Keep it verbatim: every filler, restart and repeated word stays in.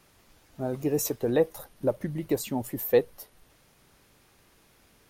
Malgré cette lettre, la publication fut faite.